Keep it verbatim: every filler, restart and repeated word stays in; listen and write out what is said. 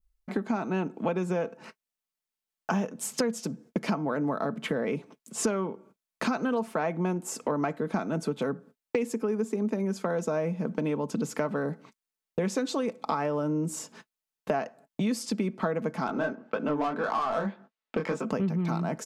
microcontinent? What is it? Uh, it starts to become more and more arbitrary. So continental fragments or microcontinents, which are basically the same thing as far as I have been able to discover, they're essentially islands that used to be part of a continent, but no longer are because of plate mm-hmm. tectonics.